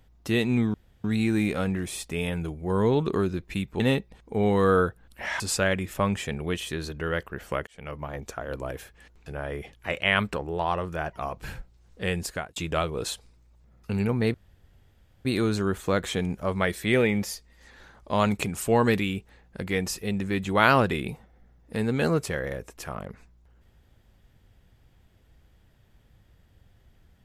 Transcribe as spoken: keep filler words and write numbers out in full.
didn't really understand the world or the people in it or society functioned, which is a direct reflection of my entire life. And I, I amped a lot of that up in Scott G. Douglas. And, you know, maybe it was a reflection of my feelings on conformity against individuality in the military at the time.